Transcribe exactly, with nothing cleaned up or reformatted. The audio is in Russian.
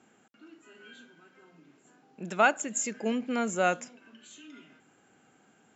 двадцать секунд назад